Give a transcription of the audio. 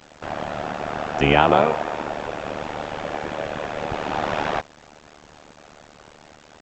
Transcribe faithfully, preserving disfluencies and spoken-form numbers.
Diallo.